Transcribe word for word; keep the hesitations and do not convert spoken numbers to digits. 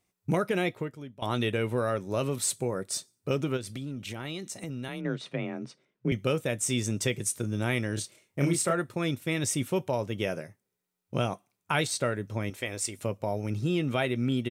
Mark and I quickly bonded over our love of sports, both of us being Giants and Niners fans. We both had season tickets to the Niners, and we started playing fantasy football together. Well, I started playing fantasy football when he invited me to